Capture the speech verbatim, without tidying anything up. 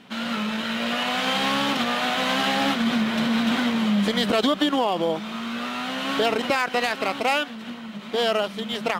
Sinistra due più nuovo, per ritardo, destra tre, per sinistra